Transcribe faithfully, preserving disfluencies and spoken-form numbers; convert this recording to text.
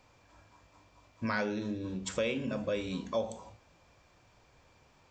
màu phén là bị ô